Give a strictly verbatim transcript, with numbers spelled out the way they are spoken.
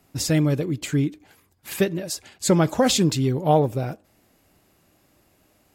the same way that we treat fitness. So my question to you, all of that,